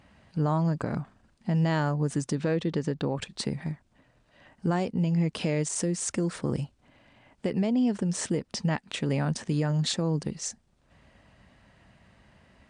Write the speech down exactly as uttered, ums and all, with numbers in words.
long ago, and now was as devoted as a daughter to her, lightening her cares so skillfully that many of them slipped naturally onto the young shoulders.